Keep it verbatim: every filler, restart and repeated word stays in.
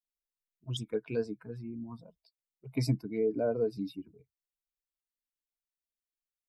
Música clásica, sí, Mozart. Porque siento que la verdad sí sirve.